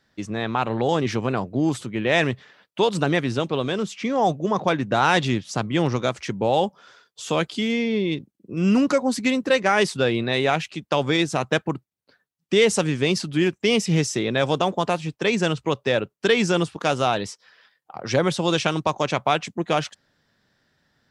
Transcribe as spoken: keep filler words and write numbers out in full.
né, Marlone, Giovanni Augusto, Guilherme, todos, na minha visão, pelo menos, tinham alguma qualidade, sabiam jogar futebol, só que nunca conseguiram entregar isso daí, né? E acho que talvez até por ter essa vivência, o Duílio tem esse receio, né? Eu vou dar um contrato de três anos pro Otero, três anos pro Casares. O Gemerson eu vou deixar num pacote à parte, porque eu acho que